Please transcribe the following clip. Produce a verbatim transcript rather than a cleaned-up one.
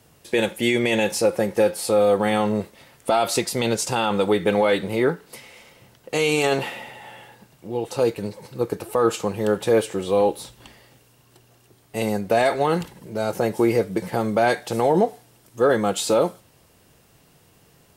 It's been a few minutes. I think that's uh, around five, six minutes time that we've been waiting here. And we'll take and look at the first one here, test results. And that one, I think we have become back to normal. Very much so.